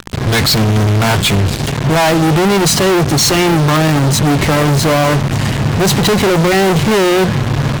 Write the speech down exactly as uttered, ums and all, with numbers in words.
mixing and matching. Right, you do need to stay with the same brands because uh, this particular brand here